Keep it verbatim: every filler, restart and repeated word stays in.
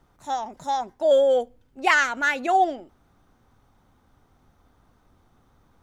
ของของกูอย่ามายุ่ง